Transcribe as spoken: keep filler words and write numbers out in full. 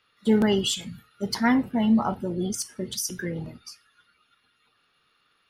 Duration: the time frame of the lease purchase agreement.